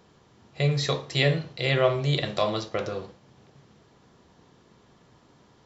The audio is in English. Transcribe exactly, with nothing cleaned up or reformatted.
Heng Siok Tian A Ramli and Thomas Braddell